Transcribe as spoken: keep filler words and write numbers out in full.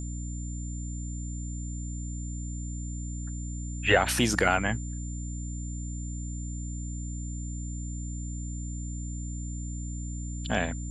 Já fisgar, né? É.